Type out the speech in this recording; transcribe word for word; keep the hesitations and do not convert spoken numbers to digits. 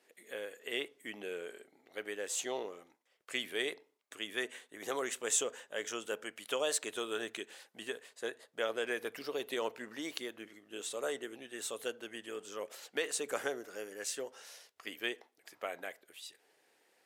euh, est une révélation euh, privée. Privé, évidemment l'expression avec chose d'un peu pittoresque, étant donné que Bernadette a toujours été en public et depuis ce temps-là, il est venu des centaines de millions de gens. Mais c'est quand même une révélation privée, c'est pas un acte officiel.